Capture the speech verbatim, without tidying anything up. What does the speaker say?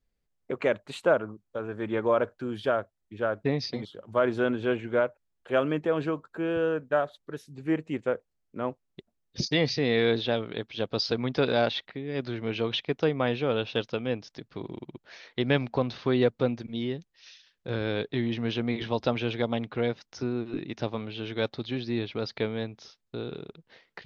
eu quero testar, estás a ver? E agora que tu já, já sim, sim. tens vários anos a jogar, realmente é um jogo que dá para se divertir, tá? Não? Sim, sim, eu já, eu já passei muito, acho que é dos meus jogos que eu tenho mais horas, certamente, tipo, e mesmo quando foi a pandemia, eh, eu e os meus amigos voltámos a jogar Minecraft eh, e estávamos a jogar todos os dias, basicamente. Eh,